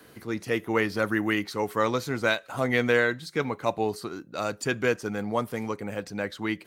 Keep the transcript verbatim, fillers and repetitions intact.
weekly takeaways every week. So for our listeners that hung in there, just give them a couple uh, tidbits and then one thing looking ahead to next week.